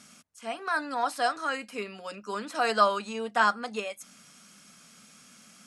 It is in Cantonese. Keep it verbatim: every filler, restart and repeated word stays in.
請問我想去屯門管翠路要搭乜嘢？